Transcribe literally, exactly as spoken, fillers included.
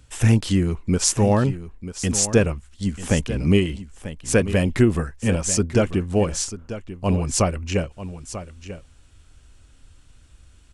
Thank you, Miss Thorne, you, Miss instead Thorne, of you instead thanking of me, you thanking said me, Vancouver said in a seductive voice, in a seductive on, voice one side of Joe. on one side of Joe.